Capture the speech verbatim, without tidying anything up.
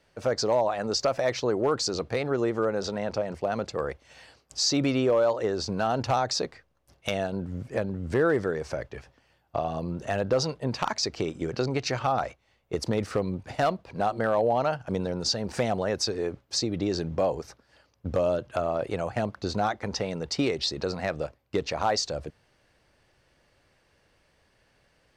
effects at all, and the stuff actually works as a pain reliever and as an anti-inflammatory. C B D oil is non-toxic and, and very, very effective. Um, and it doesn't intoxicate you. It doesn't get you high. It's made from hemp, not marijuana. I mean, they're in the same family. It's a, C B D is in both. But, uh, you know, hemp does not contain the T H C. It doesn't have the get you high stuff. It